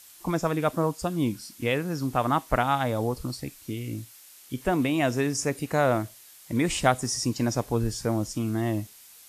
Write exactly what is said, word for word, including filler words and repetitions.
começava a ligar para outros amigos. E aí, às vezes, um tava na praia, o outro não sei o quê. E também, às vezes, você fica... É meio chato você se sentir nessa posição, assim, né?